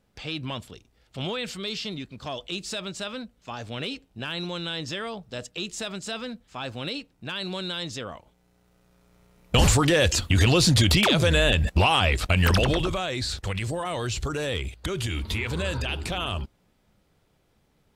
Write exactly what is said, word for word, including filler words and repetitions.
paid monthly. For more information, you can call eight seven seven, five one eight, nine one nine zero. That's eight seven seven, five one eight, nine one nine zero. Don't forget, you can listen to T F N N live on your mobile device twenty-four hours per day. Go to T F N N dot com.